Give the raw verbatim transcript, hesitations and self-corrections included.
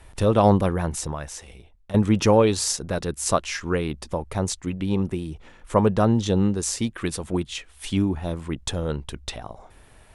Till down thy ransom, I say, and rejoice that at such rate thou canst redeem thee from a dungeon the secrets of which few have returned to tell.